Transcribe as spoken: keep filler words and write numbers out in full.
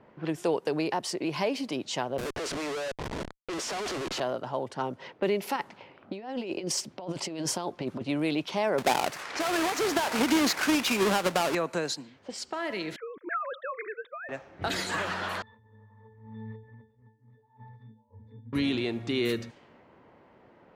People who thought that we absolutely hated each other because we were insulting each other the whole time. But in fact, you only ins- bother to insult people you really care about. Tell me, what is that hideous creature you have about your person? The spider. You've... No, don't give me the spider. Really endeared